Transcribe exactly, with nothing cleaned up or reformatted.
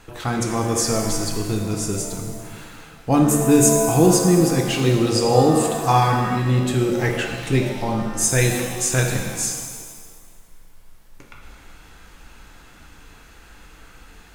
kinds of other services within the system. Once this hostname is actually resolved, um, you need to actually click on Save Settings.